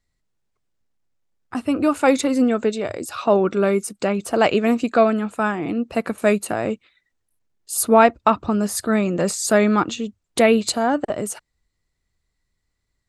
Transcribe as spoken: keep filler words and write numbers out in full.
I think your photos and your videos hold loads of data. Like, even if you go on your phone, pick a photo, swipe up on the screen, there's so much data that is